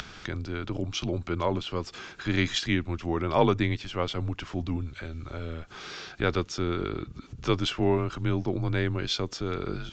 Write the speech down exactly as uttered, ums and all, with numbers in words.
En de, de romslomp en alles wat geregistreerd moet worden. En alle dingetjes waar ze aan moeten voldoen. En uh, ja, dat, uh, dat is voor een gemiddelde ondernemer is dat uh,